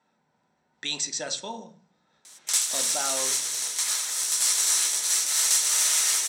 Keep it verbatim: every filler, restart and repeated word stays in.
being successful, about